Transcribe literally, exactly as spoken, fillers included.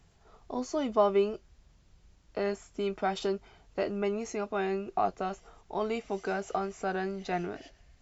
also evolving is the impression that many Singaporean authors only focus on certain genres